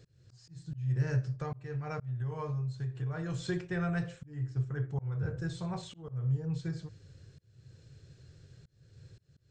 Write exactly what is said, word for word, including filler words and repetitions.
assisto direto, tal, que é maravilhosa, não sei o que lá, e eu sei que tem na Netflix. Eu falei, pô, mas deve ter só na sua, na minha, eu não sei se